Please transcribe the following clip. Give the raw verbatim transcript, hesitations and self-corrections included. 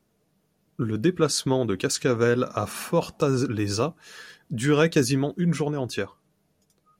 Le déplacement de Cascavel à Fortaleza durait quasiment une journée entière.